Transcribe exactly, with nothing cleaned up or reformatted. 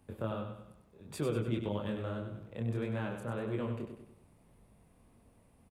with uh, two other people, and uh, in doing that, it's not that we don't get